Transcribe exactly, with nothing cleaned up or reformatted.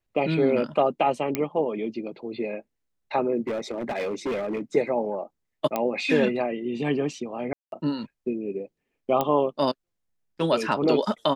但是到大三之后，有几个同学他们比较喜欢打游戏，然后就介绍我，然后我试了一下，一下就喜欢上了。嗯，对对对。然后哦，跟我差不多。哦，